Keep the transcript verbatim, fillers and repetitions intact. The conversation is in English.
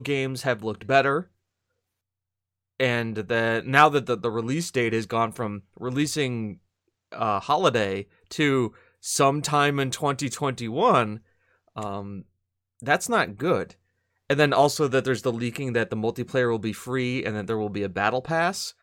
games have looked better. And that now that the, the release date has gone from releasing uh, holiday to sometime in twenty twenty-one, um, that's not good. And then also that there's the leaking that the multiplayer will be free and that there will be a battle pass.